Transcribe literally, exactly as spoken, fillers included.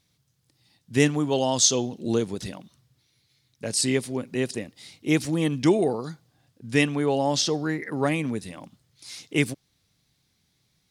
then we will also live with him. That's the if, if then. If we endure, then we will also re- reign with him. If